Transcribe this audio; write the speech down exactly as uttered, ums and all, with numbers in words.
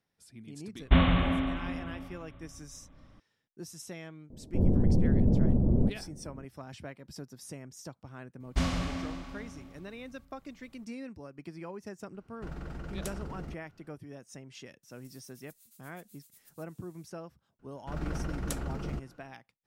He needs, he needs to be. it. And I, and I feel like this is this is Sam speaking from experience, right? We've yeah. seen so many flashback episodes of Sam stuck behind at the motel and it drove him crazy. And then he ends up fucking drinking demon blood because he always had something to prove. He yeah. doesn't want Jack to go through that same shit. So he just says, yep, all right, he's let him prove himself. We'll obviously be watching his back.